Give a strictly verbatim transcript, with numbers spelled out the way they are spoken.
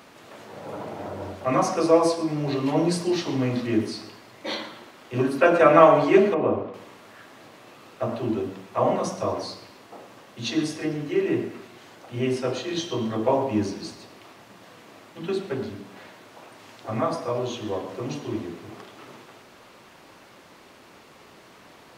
Она сказала своему мужу, но он не слушал моих лекций. И в результате она уехала оттуда, а он остался. И через три недели ей сообщили, что он пропал без вести. Ну, то есть погиб. Она осталась жива, потому что уехала.